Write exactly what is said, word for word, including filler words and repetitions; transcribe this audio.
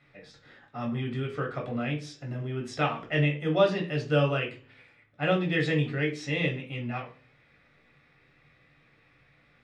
Um, we would do it for a couple nights, and then we would stop. And it, it wasn't as though, like, I don't think there's any great sin in not